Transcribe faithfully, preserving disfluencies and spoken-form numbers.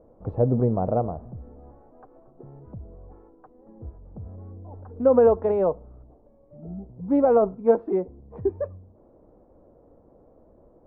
Que s'ha d'obrir més rames. No me lo creo. ¡Viva los dioses!